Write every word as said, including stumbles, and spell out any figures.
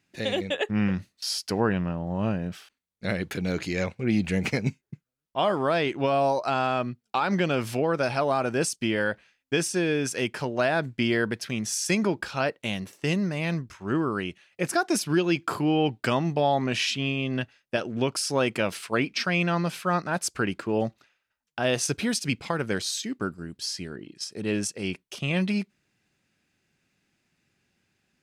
mm, story of my life. All right, Pinocchio, what are you drinking? All right, well, um, I'm going to vor the hell out of this beer. This is a collab beer between Single Cut and Thin Man Brewery. It's got this really cool gumball machine that looks like a freight train on the front. That's pretty cool. Uh, this appears to be part of their Supergroup series. It is a candy